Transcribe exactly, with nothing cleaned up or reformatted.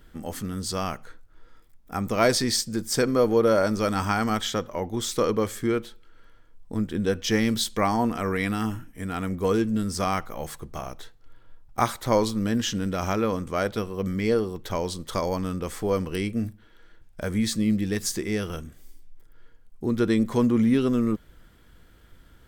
im offenen Sarg. Am dreißigsten Dezember wurde er in seine Heimatstadt Augusta überführt und in der James Brown Arena in einem goldenen Sarg aufgebahrt. achttausend Menschen in der Halle und weitere mehrere tausend Trauernden davor im Regen erwiesen ihm die letzte Ehre. Unter den Kondolierenden